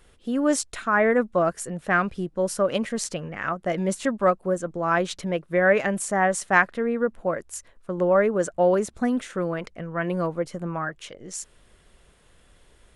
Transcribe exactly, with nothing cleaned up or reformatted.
He was tired of books and found people so interesting now that Mister Brooke was obliged to make very unsatisfactory reports, for Laurie was always playing truant and running over to the marches.